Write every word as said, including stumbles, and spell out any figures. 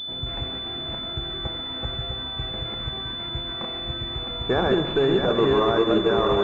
Yeah, I'd say you have a variety of